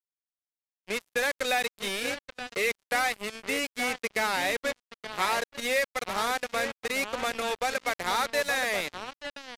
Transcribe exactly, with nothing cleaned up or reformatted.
मित्रक लड़की एकटा हिंदी गीत गायब भारतीय प्रधानमंत्री के मनोबल बढ़ा देलनि।